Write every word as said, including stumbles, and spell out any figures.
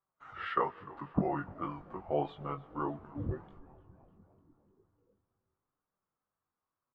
shouted the boy as the horseman rode away.